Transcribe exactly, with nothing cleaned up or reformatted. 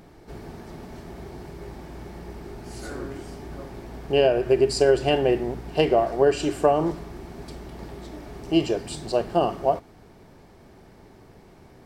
Yeah, they get Sarah's handmaiden, Hagar. Where's she from? Egypt. It's like, huh, what?